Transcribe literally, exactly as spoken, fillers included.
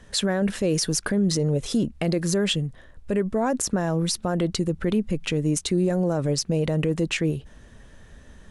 His round face was crimson with heat and exertion, but a broad smile responded to the pretty picture these two young lovers made under the tree.